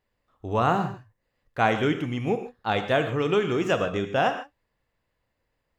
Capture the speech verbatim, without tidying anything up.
ৱাহ! কাইলৈ তুমি মোক আইতাৰ ঘৰলৈ লৈ যাবা, দেউতা?